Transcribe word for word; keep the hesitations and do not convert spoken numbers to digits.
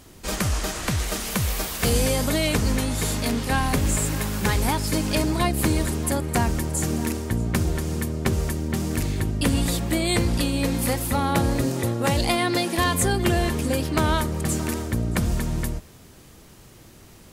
Er dreht mich im Kreis, mein Herz schlägt im Dreivierteltakt. Ich bin ihm verfallen, weil er mich grad so glücklich macht.